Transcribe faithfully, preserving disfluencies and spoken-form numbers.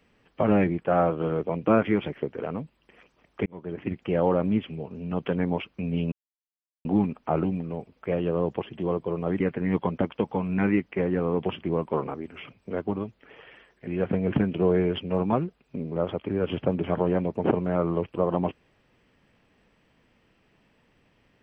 para evitar contagios, etcétera, ¿no? Tengo que decir que ahora mismo no tenemos ningún alumno que haya dado positivo al coronavirus y ha tenido contacto con nadie que haya dado positivo al coronavirus, ¿de acuerdo? El I D A C en el centro es normal, las actividades se están desarrollando conforme a los programas